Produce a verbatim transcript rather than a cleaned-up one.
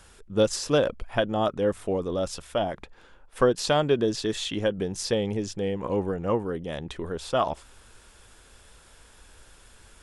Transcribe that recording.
The slip had not therefore the less effect, for it sounded as if she had been saying his name over and over again to herself.